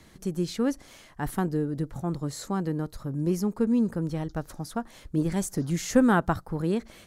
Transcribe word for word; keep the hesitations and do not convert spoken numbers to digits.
des choses afin de, de prendre soin de notre maison commune, comme dirait le pape François, mais il reste du chemin à parcourir.